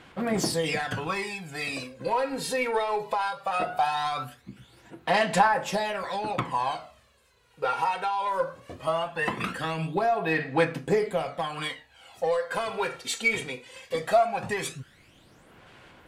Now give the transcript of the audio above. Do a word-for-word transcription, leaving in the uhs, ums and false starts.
Let me see, I believe the one zero five five five anti-chatter oil pump, the high dollar pump, it come welded with the pickup on it, or it come with, excuse me, it come with this